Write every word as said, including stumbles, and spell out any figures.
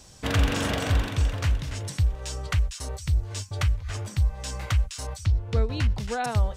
Where we grow